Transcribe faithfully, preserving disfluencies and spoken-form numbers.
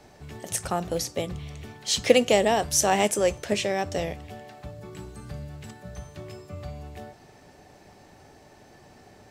That's a compost bin. She couldn't get up, so I had to like push her up there.